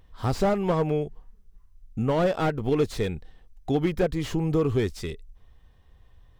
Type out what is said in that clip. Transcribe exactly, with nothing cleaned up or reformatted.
হাসান মাহমু নয় আট বলেছেন, কবিতাটি সুন্দর হয়েছে।